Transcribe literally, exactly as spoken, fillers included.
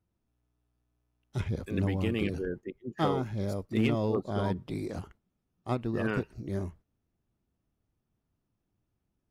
I have in the no beginning idea. of the, the intro. I have no idea. I do. Yeah. I could, yeah.